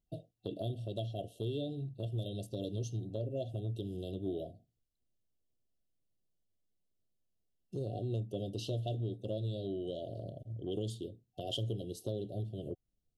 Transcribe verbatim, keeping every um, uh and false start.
القمح ده حرفيا احنا لو ما استوردناش من بره احنا ممكن نجوع. يا عم انت ما انت شايف حرب اوكرانيا و... وروسيا، عشان كنا بنستورد قمح من